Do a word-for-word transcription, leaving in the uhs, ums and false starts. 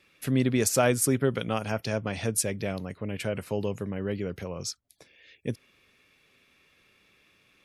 for me to be a side sleeper, but not have to have my head sag down like when I try to fold over my regular pillows. It's